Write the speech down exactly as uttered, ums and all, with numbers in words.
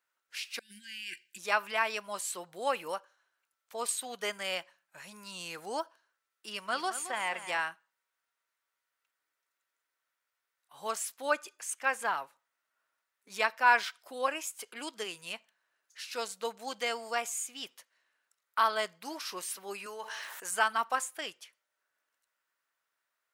що ми являємо собою посудини гніву і милосердя. Господь сказав: яка ж користь людині, що здобуде увесь світ, але душу свою занапастить?